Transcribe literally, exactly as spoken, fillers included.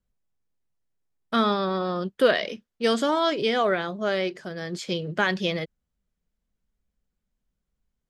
嗯，对，有时候也有人会可能请半天的。